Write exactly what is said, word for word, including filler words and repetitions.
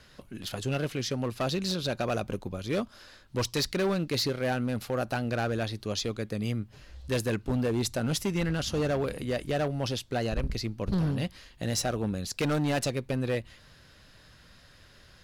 Les faig una reflexió molt fàcil i se'ls acaba la preocupació. Vostès creuen que si realment fora tan grave la situació que tenim des del punt de vista, no estic dient en això i ara, i ara mos esplayarem, que és important, mm. eh, en aquests arguments, que no n'hi hagi que prendre